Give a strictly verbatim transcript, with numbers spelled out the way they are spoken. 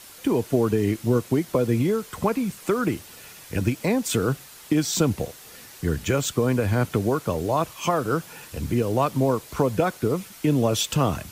to a four-day work week by the year twenty thirty? And the answer is simple. You're just going to have to work a lot harder and be a lot more productive in less time.